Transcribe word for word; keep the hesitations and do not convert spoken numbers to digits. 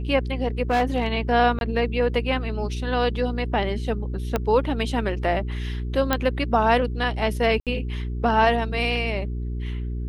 कि अपने घर के पास रहने का मतलब ये होता है कि हम इमोशनल और जो हमें फाइनेंशियल सपोर्ट हमेशा मिलता है। तो मतलब कि बाहर उतना ऐसा है कि बाहर हमें